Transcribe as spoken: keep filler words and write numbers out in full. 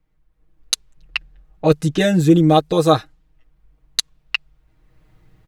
Otiken zuni mato sa